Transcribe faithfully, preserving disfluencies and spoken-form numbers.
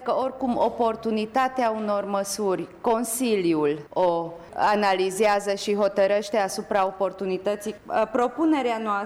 Că oricum oportunitatea unor măsuri, Consiliul o analizează și hotărăște asupra oportunității. Propunerea noastră